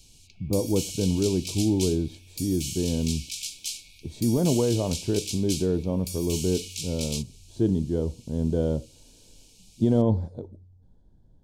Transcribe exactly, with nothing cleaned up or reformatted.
But what's been really cool is she has been, she went away on a trip to move to Arizona for a little bit, uh, Sydney Joe. And, uh, you know,